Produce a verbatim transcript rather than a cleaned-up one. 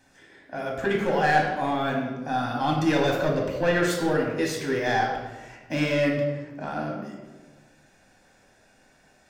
A pretty cool app on uh, on D L F called the Player Scoring History app, and um,